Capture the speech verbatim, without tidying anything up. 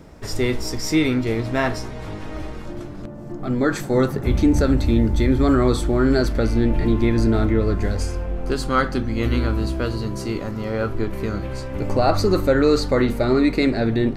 States succeeding James Madison. On March fourth, eighteen seventeen, James Monroe was sworn in as president and he gave his inaugural address. This marked the beginning of his presidency and the era of good feelings. The collapse of the Federalist Party finally became evident